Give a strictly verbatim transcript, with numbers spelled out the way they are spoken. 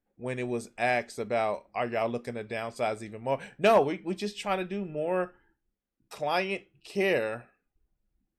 when it was asked about, are y'all looking to downsize even more? No, we, we're just trying to do more client care